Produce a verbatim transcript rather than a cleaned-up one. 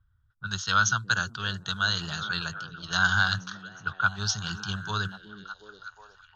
donde se basan para todo el tema de la relatividad, los cambios en el tiempo de